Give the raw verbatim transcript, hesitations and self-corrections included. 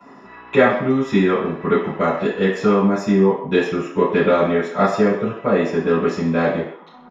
que han producido un preocupante éxodo masivo de sus coterráneos hacia otros países del vecindario.